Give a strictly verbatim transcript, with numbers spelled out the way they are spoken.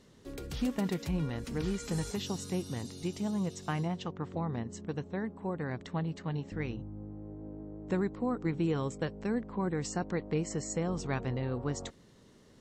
Cube Entertainment released an official statement detailing its financial performance for the third quarter of twenty twenty-three. The report reveals that third quarter separate basis sales revenue was